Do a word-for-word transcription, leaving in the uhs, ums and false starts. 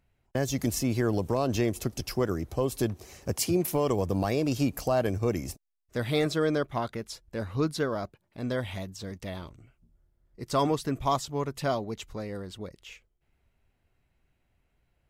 As you can see here, LeBron James took to Twitter. He posted a team photo of the Miami Heat clad in hoodies. Their hands are in their pockets, their hoods are up, and their heads are down. It's almost impossible to tell which player is which.